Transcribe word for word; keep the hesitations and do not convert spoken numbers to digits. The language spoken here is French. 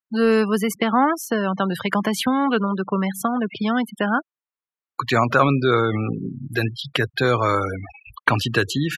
de vos espérances euh, en termes de fréquentation, de nombre de commerçants, de clients, et cetera? Écoutez, en termes de, d'indicateurs euh, quantitatifs,